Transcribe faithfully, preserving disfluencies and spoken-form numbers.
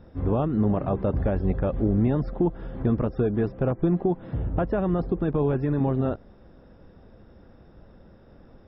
два, нумар аўтаадказніка ў Менску. Ён працуе без перапынку, а цягам наступнай паўгадзіны можна